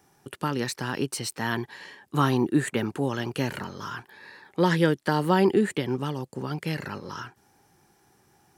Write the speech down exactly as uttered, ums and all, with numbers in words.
paljastaa itsestään vain yhden puolen kerrallaan, lahjoittaa vain yhden valokuvan kerrallaan.